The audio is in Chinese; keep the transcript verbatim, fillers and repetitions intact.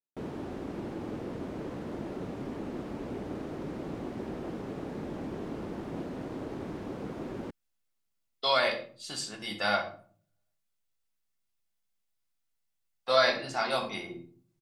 对，是实体的。对，日常用品。